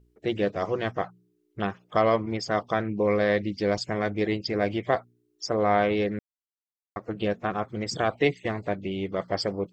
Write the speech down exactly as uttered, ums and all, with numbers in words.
Tiga tahun ya, Pak. Nah, kalau misalkan boleh dijelaskan lebih rinci lagi, Pak, selain kegiatan administratif yang tadi Bapak sebut